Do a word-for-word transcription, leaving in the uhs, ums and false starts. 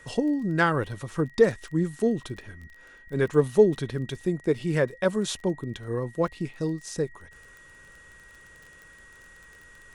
The whole narrative of her death revolted him, and it revolted him to think that he had ever spoken to her of what he held sacred.